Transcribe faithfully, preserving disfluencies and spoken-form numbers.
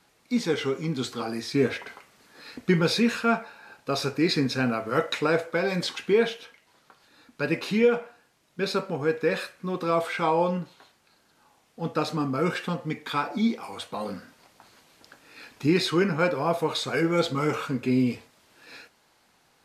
ist er schon industrialisiert. Bin mir sicher, dass er das in seiner Work-Life-Balance gespürt. Bei der Kier müssen wir halt echt noch drauf schauen und dass wir Milchstand mit K I ausbauen. Die sollen halt einfach selber das Milchen gehen.